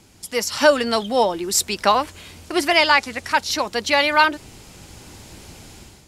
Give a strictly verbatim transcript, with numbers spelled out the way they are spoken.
This hole in the wall you speak of, it was very likely to cut short the journey round.